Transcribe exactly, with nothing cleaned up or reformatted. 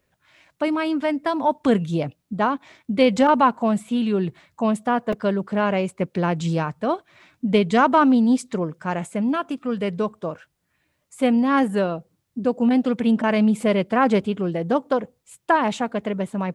Păi mai inventăm o pârghie, da? Degeaba Consiliul constată că lucrarea este plagiată, degeaba ministrul care a semnat titlul de doctor semnează documentul prin care mi se retrage titlul de doctor, stai așa că trebuie să mai